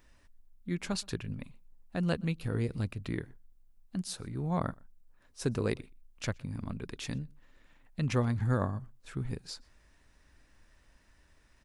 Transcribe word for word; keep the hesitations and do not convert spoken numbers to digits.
You trusted in me, and let me carry it like a deer. And so you are, said the lady, chucking him under the chin, and drawing her arm through his.